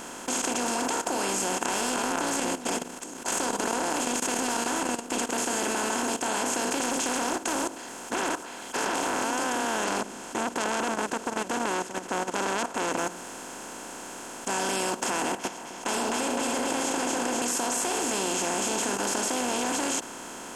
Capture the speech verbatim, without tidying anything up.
A gente pediu muita coisa. Aí, inclusive, sobrou, a gente fez uma marmita, pediu pra fazer uma marmita lá e foi o que a gente voltou. Ah, então era muita comida mesmo, então valeu a pena. Valeu, cara. Aí, bebida, bebida, eu bebi só cerveja. A gente bebeu só cerveja, mas